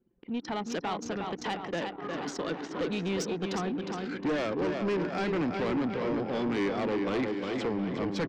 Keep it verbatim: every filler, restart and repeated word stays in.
Can you tell us about some of the tech that, that sort of that you use all the time? Yeah, well, I mean, I'm in employment all, all my adult life, so I'm, I'm